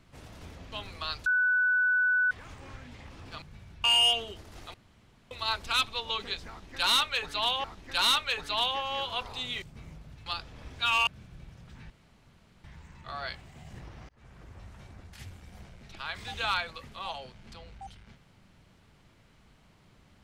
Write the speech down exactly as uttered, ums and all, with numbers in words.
on. Come on. I'm on top of the Lucas. Dom, it's all. Dom, it's all up to you. Come on. Oh. All right. Time to die. Oh, don't.